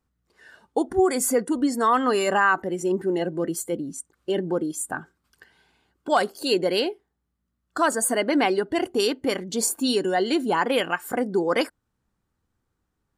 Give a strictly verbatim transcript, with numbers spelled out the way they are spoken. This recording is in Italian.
Oppure se il tuo bisnonno era per esempio un erborista, puoi chiedere cosa sarebbe meglio per te per gestire o alleviare il raffreddore.